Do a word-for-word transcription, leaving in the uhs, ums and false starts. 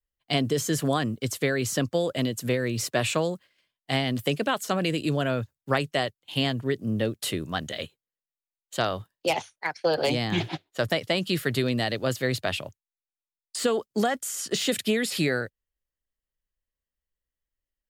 And this is one. It's very simple and it's very special. And think about somebody that you want to write that handwritten note to Monday. So yes, absolutely. Yeah. So th- thank you for doing that. It was very special. So let's shift gears here.